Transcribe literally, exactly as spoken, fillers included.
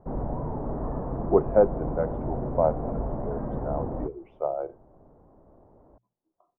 What had been next to him five minutes ago is now at the other side.